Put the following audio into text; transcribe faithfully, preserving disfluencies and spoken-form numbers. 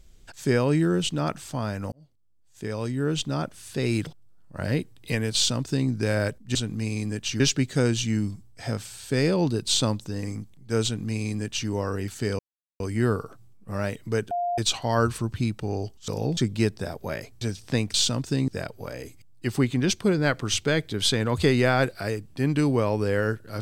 Failure is not final. Failure is not fatal, right? And it's something that doesn't mean that you, just because you have failed at something doesn't mean that you are a failure, all right? But it's hard for people to get that way, to think something that way. If we can just put in that perspective, saying, okay, yeah, I, I didn't do well there, I